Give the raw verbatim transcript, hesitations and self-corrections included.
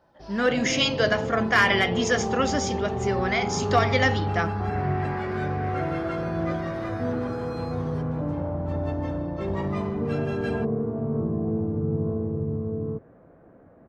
Non riuscendo ad affrontare la disastrosa situazione, si toglie la vita.